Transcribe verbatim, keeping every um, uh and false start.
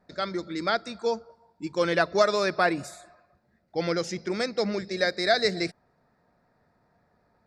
el cambio climático y con el Acuerdo de París, como los instrumentos multilaterales legítimos